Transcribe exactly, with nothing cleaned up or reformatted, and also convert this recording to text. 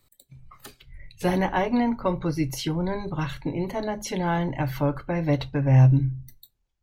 Seine eigenen Kompositionen brachten internationalen Erfolg bei Wettbewerben.